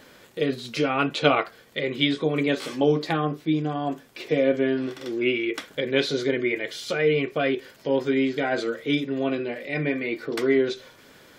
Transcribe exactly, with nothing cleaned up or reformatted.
is John Tuck, and he's going against the Motown phenom, Kevin Lee. And this is going to be an exciting fight. Both of these guys are eight and one in their M M A careers.